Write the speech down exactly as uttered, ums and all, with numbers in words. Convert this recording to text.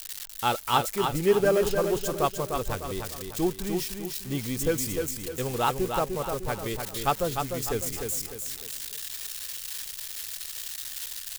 আর আজকে দিনের বেলায় সর্বোচ্চ তাপমাত্রা থাকবে চৌত্রিশ ডিগ্রি সেলসিয়াস এবং রাতের তাপমাত্রা থাকবে সাতাশ ডিগ্রি সেলসিয়াস।